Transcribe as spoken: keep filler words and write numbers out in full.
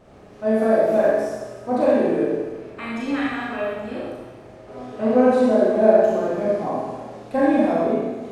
Hi, fine, thanks. What are you doing? I'm doing my homework with you. Unfortunately, I left my pen pal. Can you help me?